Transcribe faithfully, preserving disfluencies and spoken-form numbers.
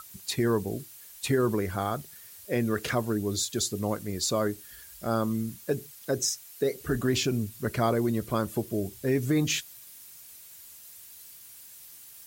terrible, terribly hard, and recovery was just a nightmare. So um, it, it's that progression, Ricardo, when you're playing football. Eventually,